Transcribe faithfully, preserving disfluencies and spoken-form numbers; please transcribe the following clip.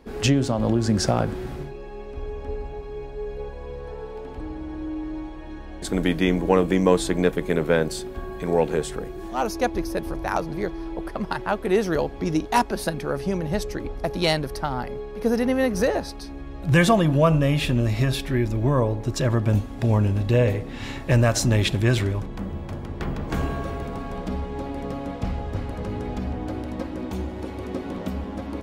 Jews on the losing side. It's going to be deemed one of the most significant events in world history. A lot of skeptics said for thousands of years, oh come on, how could Israel be the epicenter of human history at the end of time? Because it didn't even exist. There's only one nation in the history of the world that's ever been born in a day, and that's the nation of Israel.